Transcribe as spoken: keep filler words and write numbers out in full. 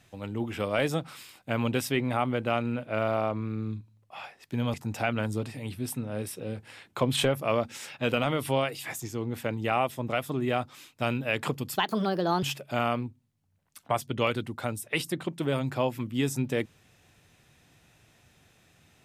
logischerweise. Ähm, und deswegen haben wir dann, ähm, ich bin immer auf den Timeline, sollte ich eigentlich wissen als äh, Comms-Chef, aber äh, dann haben wir vor, ich weiß nicht, so ungefähr ein Jahr, vor ein Dreivierteljahr, dann äh, Krypto zwei Punkt null gelauncht. Ähm, was bedeutet, du kannst echte Kryptowährungen kaufen. Wir sind der